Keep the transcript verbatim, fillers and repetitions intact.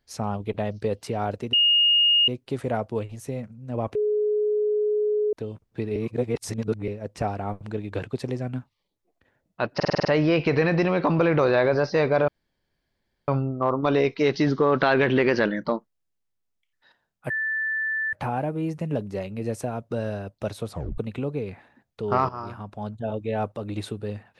शाम के टाइम पे अच्छी आरती देख के फिर आप वहीं से वापस, तो फिर एक जगह से नहीं दोगे, अच्छा आराम करके घर को चले जाना। अच्छा अच्छा, ये कितने दिन में कंप्लीट हो जाएगा, जैसे अगर हम नॉर्मल एक एक चीज को टारगेट लेके चलें तो? अठारह बीस दिन लग जाएंगे, जैसे आप अ, परसों शाम को निकलोगे तो हाँ हाँ। यहाँ पहुँच जाओगे आप अगली सुबह।